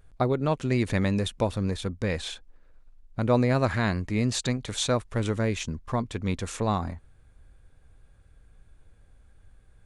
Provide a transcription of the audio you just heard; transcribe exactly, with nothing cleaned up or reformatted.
I would not leave him in this bottomless abyss, and on the other hand the instinct of self-preservation prompted me to fly.